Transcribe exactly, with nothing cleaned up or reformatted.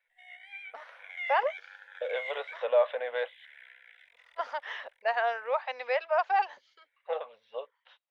فعلا؟ ايفرست طلع في نيبال. ده احنا نروح النيبال بقى فعلا. بالظبط.